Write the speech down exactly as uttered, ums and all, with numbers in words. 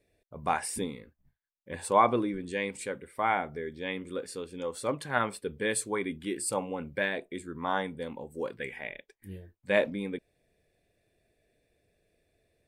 by sin. And so I believe in James chapter five there, James lets us know sometimes the best way to get someone back is remind them of what they had. Yeah. That being the